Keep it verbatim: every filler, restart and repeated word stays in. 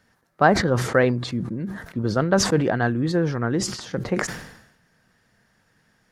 Weitere Frame-Typen, die besonders für die Analyse journalistischer Texte